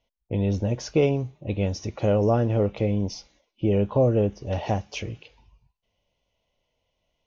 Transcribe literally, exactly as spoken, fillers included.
In his next game, against the Carolina Hurricanes, he recorded a hat trick.